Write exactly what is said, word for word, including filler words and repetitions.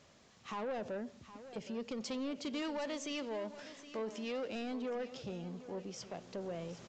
However, if you continue to do what is evil, both you and your king will be swept away.